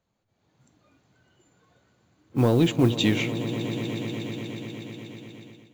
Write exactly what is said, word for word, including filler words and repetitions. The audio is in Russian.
Малыш Мультиш.